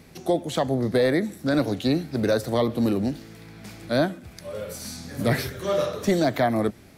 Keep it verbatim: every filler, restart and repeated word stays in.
Κόκκους από πιπέρι. Δεν έχω εκεί. Δεν πειράζει, θα βγάλω από το μήλο μου. Ε. Εντάξει. Τι να κάνω, ρε.